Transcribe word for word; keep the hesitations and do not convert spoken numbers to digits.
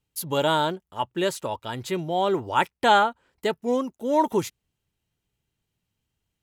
दिसभरांत आपल्या स्टॉकांचें मोल वाडटा तें पळोवन कोण खोशी